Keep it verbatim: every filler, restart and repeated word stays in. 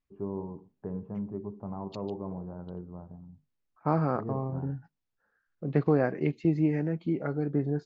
जो टेंशन थी, कुछ तनाव था, वो कम हो जाएगा इस बारे में। हाँ हाँ। ठीक है और ना? देखो यार, एक चीज ये है ना कि अगर बिजनेस